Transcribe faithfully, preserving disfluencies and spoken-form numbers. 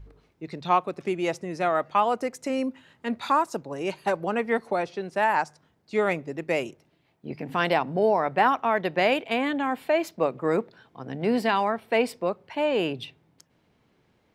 You can talk with the P B S NewsHour politics team and possibly have one of your questions asked during the debate. You can find out more about our debate and our Facebook group on the NewsHour Facebook page.